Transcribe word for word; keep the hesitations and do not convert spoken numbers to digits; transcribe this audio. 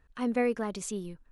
I'm very glad to see you.